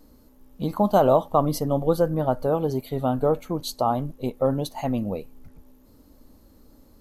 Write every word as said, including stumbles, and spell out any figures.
Il compte alors parmi ses nombreux admirateurs les écrivains Gertrude Stein et Ernest Hemingway.